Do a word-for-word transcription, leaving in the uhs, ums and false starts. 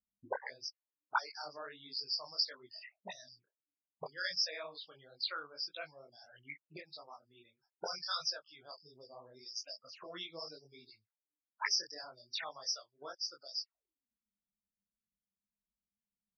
because I, I've already used this almost every day. And when you're in sales, when you're in service, it doesn't really matter. You get into a lot of meetings. One concept you helped me with already is that before you go into the meeting, I sit down and tell myself, what's the best